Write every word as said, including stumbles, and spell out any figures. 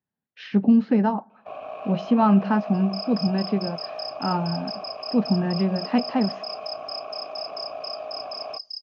时空隧道。我希望它从不同的这个呃不同的这个它它有